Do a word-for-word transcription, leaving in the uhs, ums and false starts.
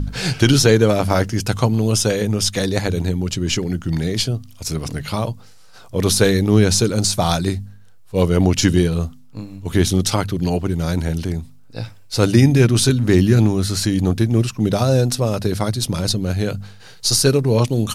Det du sagde, det var faktisk, der kom nogen og sagde, nu skal jeg have den her motivation i gymnasiet, altså det var sådan et krav, og du sagde, nu er jeg selv ansvarlig for at være motiveret. Mm. Okay, så nu trak du den over på din egen halvdel. Ja. Så alene det, at du selv vælger nu, og så siger, nu, det, nu er det sgu mit eget ansvar, det er faktisk mig, som er her, så sætter du også nogle